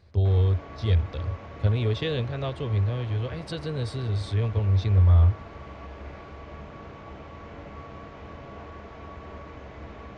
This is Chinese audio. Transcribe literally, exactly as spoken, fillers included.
多见的。可能有些人看到作品，他会觉得说，哎，这真的是实用功能性的吗？